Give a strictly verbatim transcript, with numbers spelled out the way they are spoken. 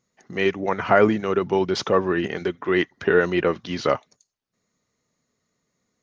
made one highly notable discovery in the Great Pyramid of Giza.